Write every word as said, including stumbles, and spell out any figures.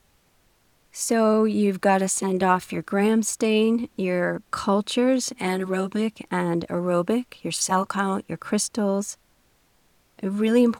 So you've got to send off your gram stain, your cultures, anaerobic and aerobic, your cell count, your crystals. Really important.